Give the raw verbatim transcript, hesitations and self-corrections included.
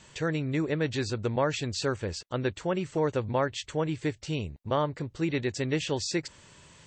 turning new images of the Martian surface. On the twenty-fourth of March twenty fifteen, M O M completed its initial six